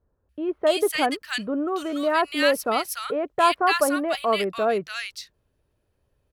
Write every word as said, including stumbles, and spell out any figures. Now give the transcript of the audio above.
ई सदिखन दुनू विन्यासमे सँ एकटा सँ पहिने अबैत अछि।